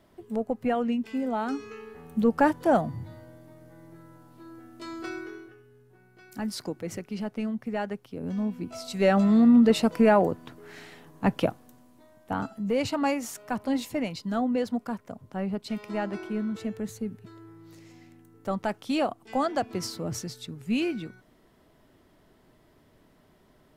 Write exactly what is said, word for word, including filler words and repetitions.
Vou copiar o link lá do cartão. Ah, desculpa, esse aqui já tem um criado aqui, ó, eu não vi. Se tiver um, não deixa criar outro. Aqui, ó. Tá? Deixa mais cartões diferentes, não o mesmo cartão, tá? Eu já tinha criado aqui, eu não tinha percebido. Então tá aqui, ó, quando a pessoa assistir o vídeo,